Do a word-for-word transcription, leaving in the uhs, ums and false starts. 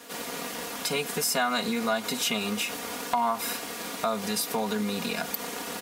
take the sound that you'd like to change off of this folder media.